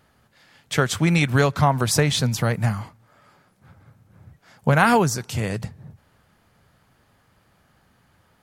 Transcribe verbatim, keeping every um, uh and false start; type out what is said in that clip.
Church, we need real conversations right now. When I was a kid,